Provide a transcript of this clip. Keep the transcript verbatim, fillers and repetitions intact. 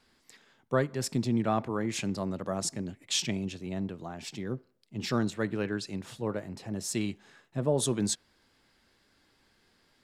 Bright discontinued operations on the Nebraska Exchange at the end of last year. Insurance regulators in Florida and Tennessee have also been